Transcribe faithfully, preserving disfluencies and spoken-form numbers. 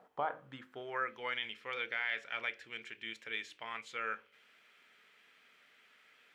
But before going any further, guys, I'd like to introduce today's sponsor.